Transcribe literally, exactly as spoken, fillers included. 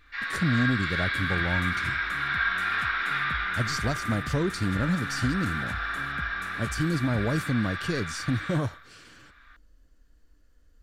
community that I can belong to. I just left my pro team. I don't have a team anymore. My team is my wife and my kids.